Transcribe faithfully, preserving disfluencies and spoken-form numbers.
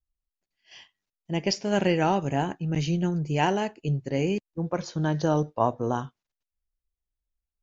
En aquesta darrera obra imagina un diàleg entre ell i un personatge del poble.